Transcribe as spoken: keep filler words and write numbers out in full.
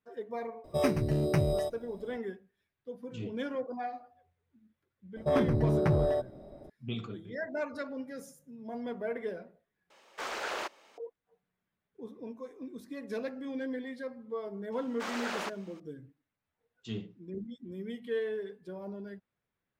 एक बार रास्ते पे उतरेंगे तो फिर उन्हें रोकना बिल्कुल इम्पॉसिबल है। बिल्कुल ये डर जब उनके मन में बैठ गया, उस, उनको उसकी एक झलक भी उन्हें मिली जब नेवल म्यूटिनी जिसे हम बोलते हैं जी, नेवी नेवी के जवानों ने